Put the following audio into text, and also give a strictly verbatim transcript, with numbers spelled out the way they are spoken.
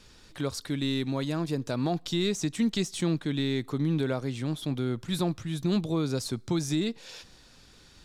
Lorsque les moyens viennent à manquer, c'est une question que les communes de la région sont de plus en plus nombreuses à se poser.